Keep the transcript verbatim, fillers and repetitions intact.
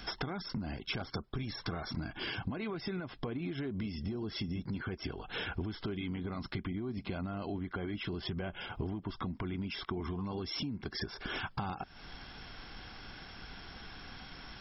Страстная, часто пристрастная, Мария Васильевна в Париже без дела сидеть не хотела. В истории эмигрантской периодики она увековечила себя выпуском полемического журнала «Синтаксис», а